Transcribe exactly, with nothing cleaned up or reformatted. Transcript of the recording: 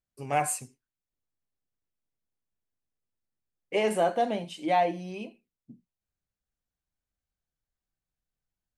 no máximo. Exatamente. E aí,